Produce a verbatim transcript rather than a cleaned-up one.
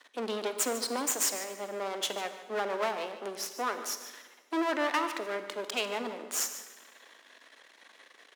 Indeed, it seems necessary that a man should have run away at least once, in order afterward to attain eminence.